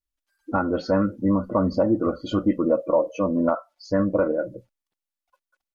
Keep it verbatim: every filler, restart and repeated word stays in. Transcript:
Andersen dimostrò in seguito lo stesso tipo di approccio nella "Sempreverde".